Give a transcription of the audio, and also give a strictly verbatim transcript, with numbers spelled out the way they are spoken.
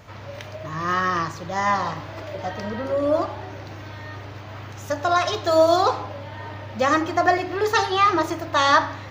Nah, sudah. Kita tunggu dulu. Setelah itu, jangan kita balik dulu sayang ya, masih tetap